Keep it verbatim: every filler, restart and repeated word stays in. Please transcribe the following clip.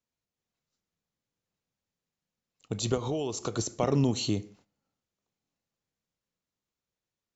у тебя голос как из порнухи